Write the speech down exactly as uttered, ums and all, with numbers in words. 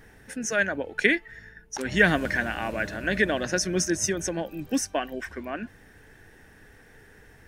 sein, aber okay. So, hier haben wir keine Arbeiter, ne? Genau, das heißt, wir müssen jetzt hier uns nochmal um den Busbahnhof kümmern.